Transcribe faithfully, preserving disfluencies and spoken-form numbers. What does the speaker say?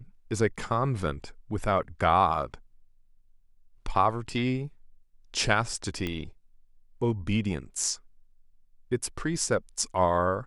is a convent without God. Poverty, chastity, obedience. Its precepts are